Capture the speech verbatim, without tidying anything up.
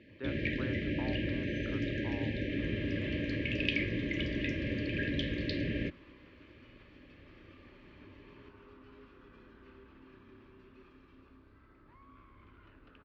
Death spread to all men because all